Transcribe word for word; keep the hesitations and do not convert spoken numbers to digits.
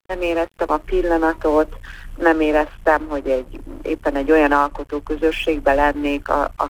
nem éreztem a pillanatot, nem éreztem, hogy egy, éppen egy olyan alkotóközösségben lennék, a, a,